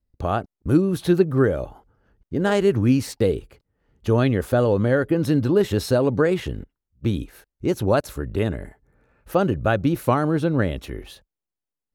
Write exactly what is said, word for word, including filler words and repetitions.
Pot moves to the grill. United we steak. Join your fellow Americans in delicious celebration. Beef, it's what's for dinner. Funded by beef farmers and ranchers.